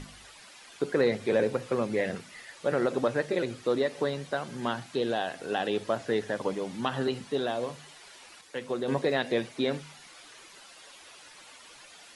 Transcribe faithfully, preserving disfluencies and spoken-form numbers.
¿Tú crees que la arepa es colombiana? Bueno, lo que pasa es que la historia cuenta más que la, la arepa se desarrolló más de este lado. Recordemos que en aquel tiempo